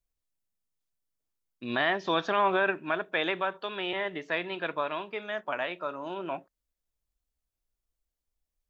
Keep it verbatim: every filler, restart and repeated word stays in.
मैं सोच रहा हूँ, अगर मतलब पहले बात तो मैं ये डिसाइड नहीं कर पा रहा हूँ कि मैं पढ़ाई करूँ,